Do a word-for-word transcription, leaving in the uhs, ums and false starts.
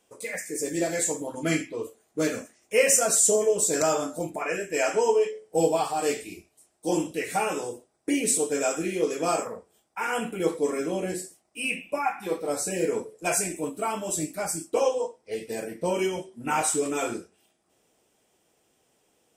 ¿Por qué es que se miran esos monumentos? Bueno, esas solo se daban con paredes de adobe o bajareque, con tejado, pisos de ladrillo de barro, amplios corredores y patio trasero. Las encontramos en casi todo el territorio nacional.